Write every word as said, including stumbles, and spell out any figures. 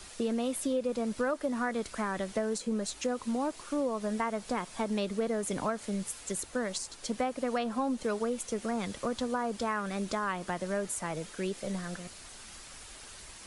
The emaciated and broken-hearted crowd of those whom a stroke more cruel than that of death had made widows and orphans dispersed, to beg their way home through a wasted land, or to lie down and die by the roadside of grief and hunger.